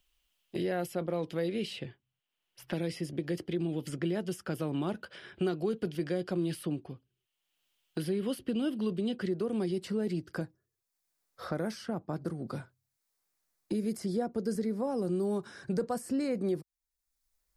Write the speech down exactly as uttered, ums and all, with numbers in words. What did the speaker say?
«Я собрал твои вещи», — стараясь избегать прямого взгляда, сказал Марк, ногой подвигая ко мне сумку. За его спиной в глубине коридора маячила Ритка. Хороша подруга. И ведь я подозревала, но до последнего